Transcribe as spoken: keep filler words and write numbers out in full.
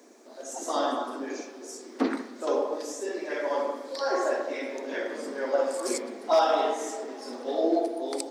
That's the sign of the mission this week. So he's sitting there going, why is that candle there? Isn't there light free? Uh, it's, it's an old, old